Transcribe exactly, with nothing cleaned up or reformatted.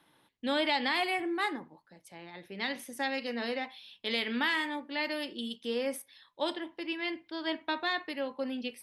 No era nada el hermano, pues, ¿cachai? Al final se sabe que no era el hermano, claro, y que es otro experimento del papá, pero con inyección.